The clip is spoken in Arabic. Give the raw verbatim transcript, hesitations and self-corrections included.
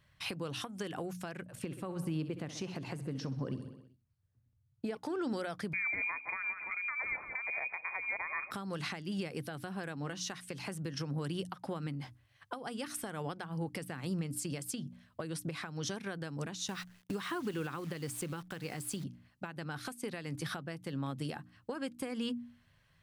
يحب الحظ الأوفر في الفوز بترشيح الحزب الجمهوري. يقول مراقب الأرقام الحالية إذا ظهر مرشح في الحزب الجمهوري أقوى منه أو أن يخسر وضعه كزعيم سياسي ويصبح مجرد مرشح يحاول العودة للسباق الرئاسي بعدما خسر الانتخابات الماضية، وبالتالي